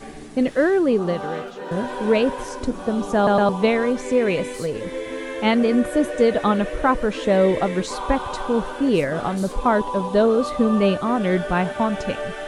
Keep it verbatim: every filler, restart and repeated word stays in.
In early literature, wraiths took themselves very seriously, and insisted on a proper show of respectful fear on the part of those whom they honored by haunting.